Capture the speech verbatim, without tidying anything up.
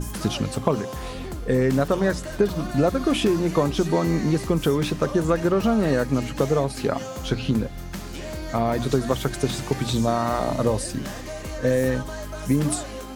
styczne, cokolwiek. Natomiast też dlatego się nie kończy, bo nie skończyły się takie zagrożenia jak na przykład Rosja czy Chiny. A i tutaj zwłaszcza chcę się skupić na Rosji. Więc